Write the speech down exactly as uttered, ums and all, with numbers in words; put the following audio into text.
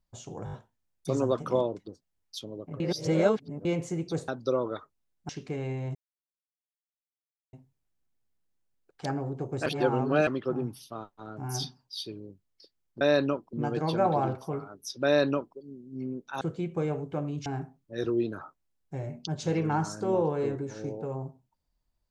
sola. Sono d'accordo, sono d'accordo. Se io ho esperienze di questa droga che, che hanno avuto questi eh, un amico d'infanzia, ah. sì. Beh, no, come una droga o alcol? Beh, no, di questo tipo io ho avuto amici. Eh. Eroina. Eh, ma c'è rimasto e è riuscito.